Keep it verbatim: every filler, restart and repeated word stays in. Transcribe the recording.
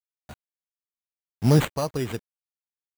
Мы с папой